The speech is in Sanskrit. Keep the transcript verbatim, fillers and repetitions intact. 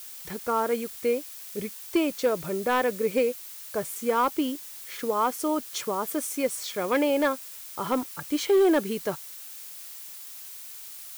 अन्धकारयुक्ते रिक्ते च भण्डारगृहे कस्यापि श्वासोच्छ्वासस्य श्रवणेन अहम् अतिशयेन भीतः।